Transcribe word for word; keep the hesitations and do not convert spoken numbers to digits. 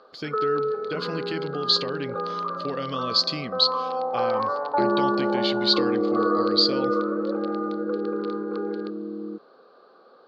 think they're definitely capable of starting for M L S teams. Um, I don't think they should be starting for R S L.